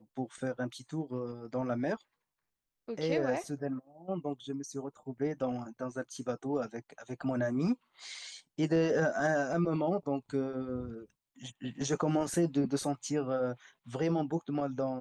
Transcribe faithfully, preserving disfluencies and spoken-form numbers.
pour faire un petit tour euh, dans la mer. Ok, Et euh, ouais. soudainement, donc, je me suis retrouvé dans, dans un petit bateau avec, avec mon ami. Et de, euh, à un moment, donc, euh, je, je commençais de, de sentir euh, vraiment beaucoup de mal dans,